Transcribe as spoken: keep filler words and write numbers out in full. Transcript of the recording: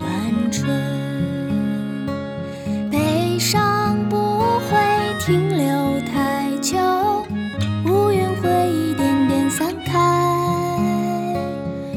暖春。悲伤不会停留太久，乌云会一点点散开，